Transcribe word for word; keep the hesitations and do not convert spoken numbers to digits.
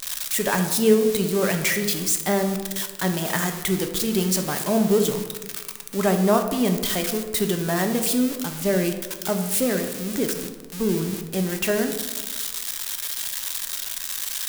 Should I yield to your entreaties, and, I may add, to the pleadings of my own bosom, would I not be entitled to demand of you a very, a very little boon in return?